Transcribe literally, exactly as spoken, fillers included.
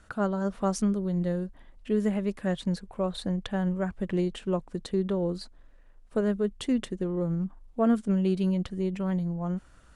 Carlyle fastened the window, drew the heavy curtains across, and turned rapidly to lock the two doors, for there were two to the room, one of them leading into the adjoining one.